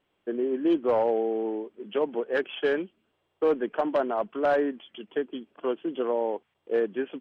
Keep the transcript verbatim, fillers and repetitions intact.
an illegal job action. So the company applied to take procedural uh, discipline.